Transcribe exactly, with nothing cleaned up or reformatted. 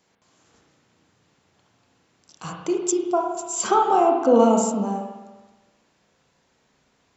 а ты типа самая классная